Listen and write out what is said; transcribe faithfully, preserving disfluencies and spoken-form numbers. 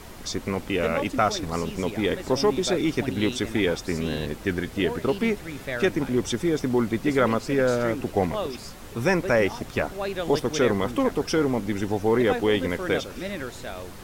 την οποία, η τάση μάλλον την οποία εκπροσώπησε, είχε την πλειοψηφία στην Κεντρική Επιτροπή και την πλειοψηφία στην πολιτική γραμματεία του κόμματος. Δεν τα έχει πια. Πώς το ξέρουμε αυτό? Το ξέρουμε από την ψηφοφορία που έγινε χθες